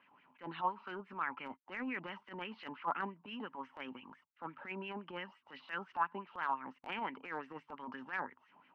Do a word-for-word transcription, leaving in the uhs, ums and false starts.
and Whole Foods Market. They're your destination for unbeatable savings, from premium gifts to show-stopping flowers and irresistible desserts.